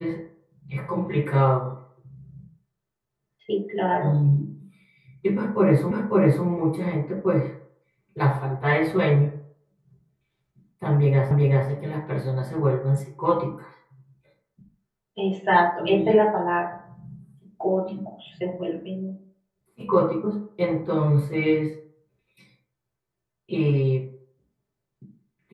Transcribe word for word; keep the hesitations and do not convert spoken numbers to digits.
es complicado. Sí, claro. Y, y pues por eso, pues por eso mucha gente, pues la falta de sueño también hace, también hace que las personas se vuelvan psicóticas. Exacto, esa es Y la palabra. Psicóticos se vuelven. psicóticos, entonces, eh,